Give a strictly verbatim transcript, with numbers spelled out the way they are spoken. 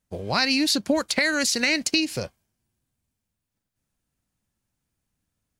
Well, why do you support terrorists and Antifa?